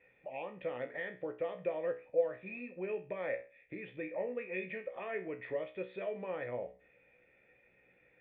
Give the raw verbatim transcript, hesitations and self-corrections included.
on time and for top dollar, or he will buy it. He's the only agent I would trust to sell my home.